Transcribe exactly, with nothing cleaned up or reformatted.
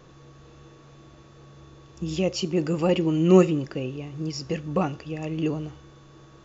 я тебе говорю новенькая я не сбербанк я алена